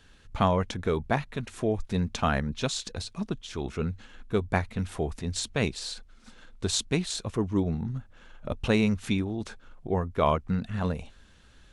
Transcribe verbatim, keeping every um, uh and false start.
power to go back and forth in time just as other children go back and forth in space, the space of a room, a playing field, or a garden alley.